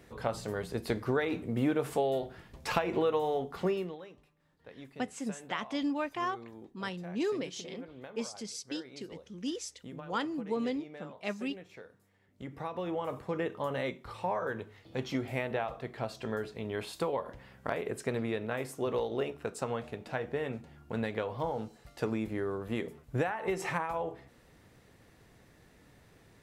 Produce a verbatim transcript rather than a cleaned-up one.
customers. It's a great, beautiful, tight little clean link. But since that didn't work out, my new mission is to speak to at least one woman from every... You probably want to put it on a card that you hand out to customers in your store, right? It's going to be a nice little link that someone can type in when they go home to leave you a review. That is how